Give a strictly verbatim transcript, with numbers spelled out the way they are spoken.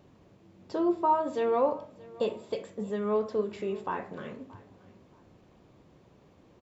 two four zero eight six zero two three five nine